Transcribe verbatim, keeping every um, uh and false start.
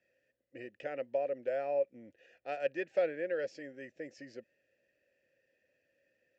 had kind of bottomed out. And I, I did find it interesting that he thinks he's a